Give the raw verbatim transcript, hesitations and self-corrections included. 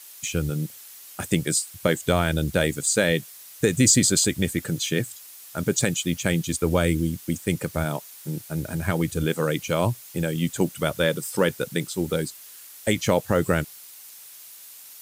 And I think, as both Diane and Dave have said, that this is a significant shift and potentially changes the way we, we think about and, and, and how we deliver H R. You know, you talked about there the thread that links all those H R programs.